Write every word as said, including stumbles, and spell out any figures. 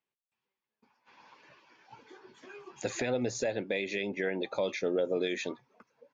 The film is set in Beijing during the Cultural Revolution.